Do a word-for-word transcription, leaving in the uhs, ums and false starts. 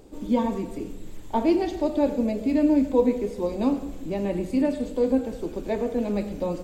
Јазици. А веднаш потоа аргументирано и повеќе својно ја анализира состојбата со употребата на македонски